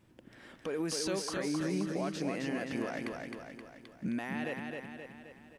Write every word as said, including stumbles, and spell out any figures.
But it was, but so, it was crazy, so crazy watching the internet be like, like, like, like mad at